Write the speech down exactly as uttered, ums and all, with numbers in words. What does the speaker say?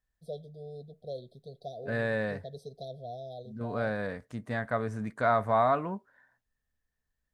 episódio do, do prédio, que tem, o, ca- o- tem a É, cabeça de cavalo e do, tal. é, que tem a cabeça de cavalo.